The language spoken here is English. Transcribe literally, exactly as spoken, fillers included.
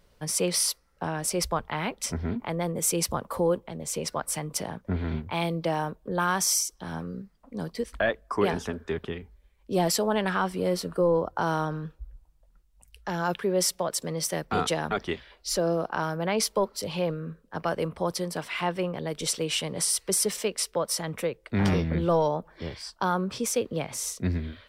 a Safe uh, SafeSport Act, mm-hmm. and then the SafeSport Code and the SafeSport Center. Mm-hmm. And um, last, um, no, two th- Act, Code, yeah. and Center, okay. Yeah, so one and a half years ago, um, uh, our previous sports minister, Peja. Ah, okay. So uh, when I spoke to him about the importance of having a legislation, a specific sports-centric mm-hmm. uh, law, yes. um, he said yes. Mm-hmm.